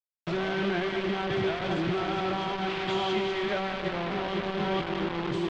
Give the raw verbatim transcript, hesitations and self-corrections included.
زمینت از مرا شیر